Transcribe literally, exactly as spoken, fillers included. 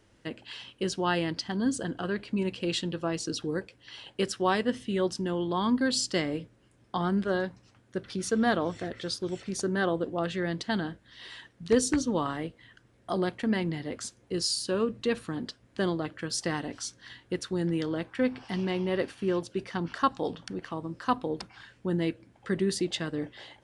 is why antennas and other communication devices work. It's why the fields no longer stay on the, the piece of metal, that just little piece of metal that was your antenna. This is why electromagnetics is so different than electrostatics. It's when the electric and magnetic fields become coupled, we call them coupled, when they produce each other.